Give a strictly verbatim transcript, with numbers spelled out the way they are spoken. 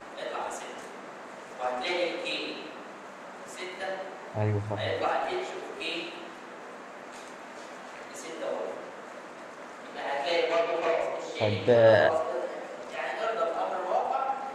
هيطلع ستة، وهتلاقي الكي ستة ايوه صح، هيطلع الاتش اوف كي ستة ورا، يبقى هتلاقي برضه خلاص الشيء يعني ارضى بامر الواقع